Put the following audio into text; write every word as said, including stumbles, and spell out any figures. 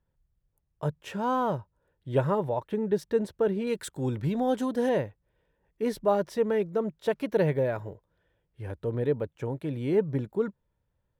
अच्छा, यहाँ walking distance पर ही एक स्कूल भी मौजूद है? इस बात से मैं एकदम चकित रह गया हूँ। यह तो मेरे बच्चों के लिए बिलकुल